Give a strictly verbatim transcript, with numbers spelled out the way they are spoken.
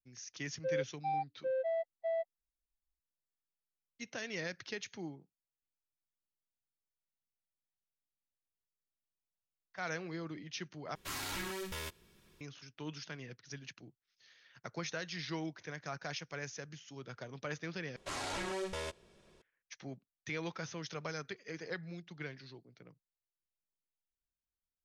que esse me interessou muito. E Tiny Epic, que é tipo... Cara, é um euro e tipo... A... de todos os Tiny Epics, ele tipo... A quantidade de jogo que tem naquela caixa parece absurda, cara. Não parece nem um Tiny Epic. Tipo, tem alocação de trabalhador. É, é muito grande o jogo, entendeu?